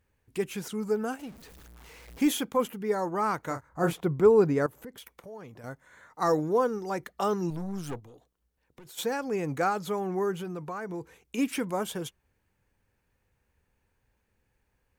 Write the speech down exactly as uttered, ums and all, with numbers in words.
get you through the night. He's supposed to be our rock, our, our stability, our fixed point, our, our one like unlosable. But sadly, in God's own words in the Bible, each of us has